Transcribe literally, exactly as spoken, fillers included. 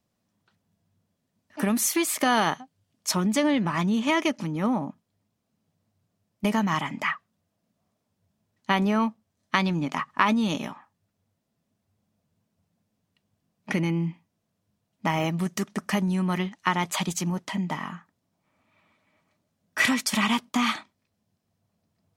그럼 스위스가 전쟁을 많이 해야겠군요. 내가 말한다. 아니요, 아닙니다. 아니에요. 그는 나의 무뚝뚝한 유머를 알아차리지 못한다. 그럴 줄 알았다.